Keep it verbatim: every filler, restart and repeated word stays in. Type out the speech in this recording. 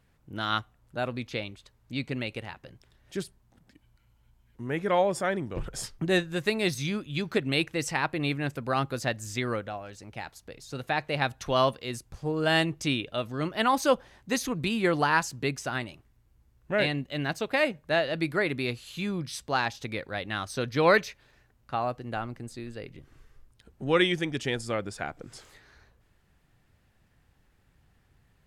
Nah, that'll be changed. You can make it happen. Just make it all a signing bonus. The the thing is, you you could make this happen even if the Broncos had zero dollars in cap space. So the fact they have twelve is plenty of room. And also, this would be your last big signing. Right. And and that's okay. That, that'd be great. It'd be a huge splash to get right now. So, George, call up Ndamukong Suh's agent. What do you think the chances are this happens?